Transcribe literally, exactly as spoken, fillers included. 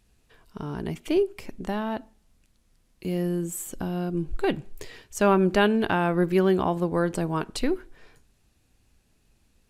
Uh, and I think that is um, good. So I'm done uh, revealing all the words I want to.